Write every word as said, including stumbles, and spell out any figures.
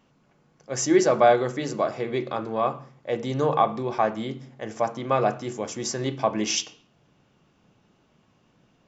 a series of biographies about Hedwig Anuar Eddino Abdul Hadi and Fatimah Lateef was recently published